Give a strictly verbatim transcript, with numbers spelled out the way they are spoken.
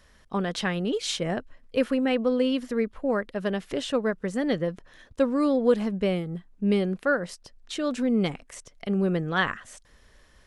On a Chinese ship, if we may believe the report of an official representative, the rule would have been men first, children next, and women last.